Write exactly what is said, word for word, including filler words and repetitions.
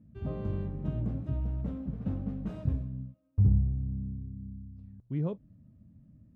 We hope